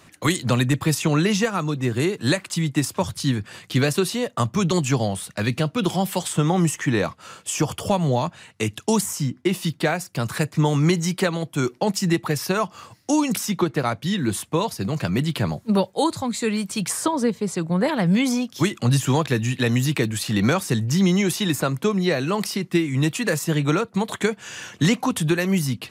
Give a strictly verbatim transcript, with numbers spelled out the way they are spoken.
Oui, dans les dépressions légères à modérées, l'activité sportive qui va associer un peu d'endurance avec un peu de renforcement musculaire sur trois mois est aussi efficace qu'un traitement médicamenteux antidépresseur ou une psychothérapie. Le sport, c'est donc un médicament. Bon, autre anxiolytique sans effet secondaire, la musique. Oui, on dit souvent que la, la musique adoucit les mœurs, elle diminue aussi les symptômes liés à l'anxiété. Une étude assez rigolote montre que l'écoute de la musique